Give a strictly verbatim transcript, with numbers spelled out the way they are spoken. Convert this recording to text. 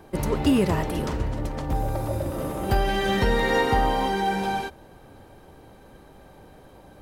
E-rádió.